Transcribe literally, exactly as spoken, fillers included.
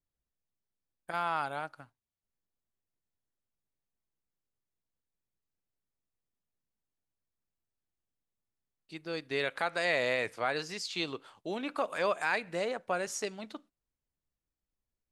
Caraca. Que doideira. Cada é, é, vários estilos. O único, eu, a ideia parece ser muito